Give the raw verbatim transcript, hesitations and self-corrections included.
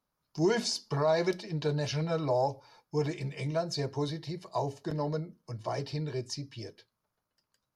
Wolff's Private International Law wurde in England sehr positiv aufgenommen und weithin rezipiert.